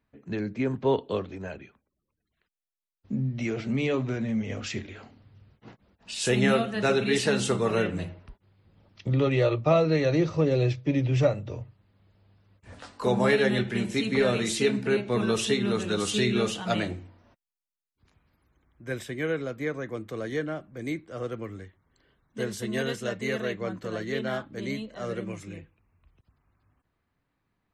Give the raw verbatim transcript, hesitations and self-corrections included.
del tiempo ordinario. Dios mío, ven en mi auxilio. Señor, dad prisa en socorrerme. Gloria al Padre, y al Hijo, y al Espíritu Santo. Como era en el principio, ahora y siempre, por los siglos de los siglos. Amén. Del Señor es la tierra y cuanto la llena, venid, adorémosle. Del Señor es la tierra y cuanto la llena, venid, adorémosle.